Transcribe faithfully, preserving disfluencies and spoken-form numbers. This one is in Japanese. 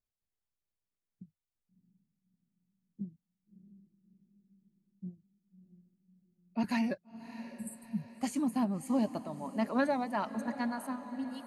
うん。うん。分かる。うん。私も多分そうやったと思う。なんかわざわざお魚さん見に